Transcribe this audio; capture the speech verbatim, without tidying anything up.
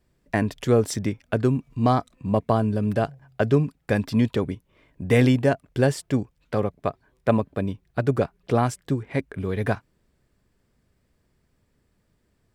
and ꯇꯨꯋꯦꯜꯐꯁꯤꯗꯤ ꯑꯗꯨꯝ ꯃꯥ ꯃꯄꯥꯟ ꯂꯝꯗ ꯑꯗꯨꯝ ꯀꯟꯇꯤꯅ꯭ꯌꯨ ꯇꯧꯏ ꯗꯦꯜꯂꯤꯗ ꯄ꯭ꯂꯁ ꯇꯨ ꯇꯧꯔꯛꯄ ꯇꯝꯃꯛꯄꯅꯤ ꯑꯗꯨꯒ ꯀ꯭ꯂꯥꯁ ꯇꯨ ꯍꯦꯛ ꯂꯣꯏꯔꯒ